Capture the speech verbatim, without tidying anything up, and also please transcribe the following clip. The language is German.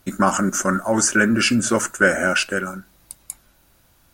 Die machen von ausländischen Softwareherstellern.